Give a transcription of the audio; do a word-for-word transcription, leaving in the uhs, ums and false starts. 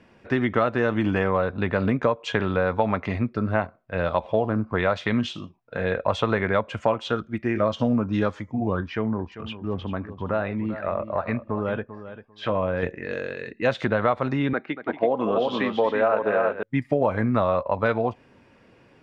Det vi gør, det er, at vi laver, lægger en link op til, uh, hvor man kan hente den her uh, rapport inde på jeres hjemmeside. Uh, og så lægger det op til folk selv. Vi deler også nogle af de her figurer i show notes og så videre, så man kan gå derind i og, og hente noget af det. Så uh, jeg skal da i hvert fald lige ind og kigge på kortet og så se, hvor det er, at vi bor henne og, og hvad vores